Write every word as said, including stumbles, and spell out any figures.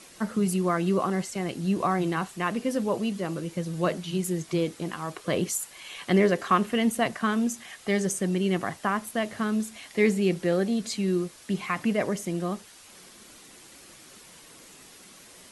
for whose you are. You will understand that you are enough, not because of what we've done, but because of what Jesus did in our place. And there's a confidence that comes. There's a submitting of our thoughts that comes. There's the ability to be happy that we're single.